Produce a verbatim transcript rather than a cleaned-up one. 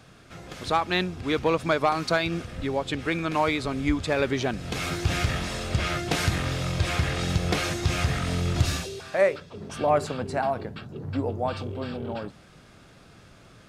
What's happening? We're Bullet for My Valentine. You're watching Bring the Noise on U Television. Hey, it's Lars from Metallica. You are watching Bring the Noise.